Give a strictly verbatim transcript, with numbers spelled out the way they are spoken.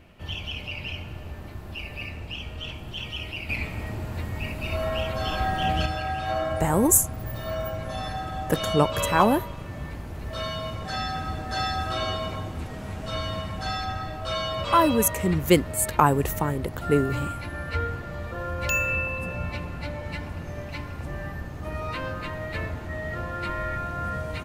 Bells? The clock tower? I was convinced I would find a clue here.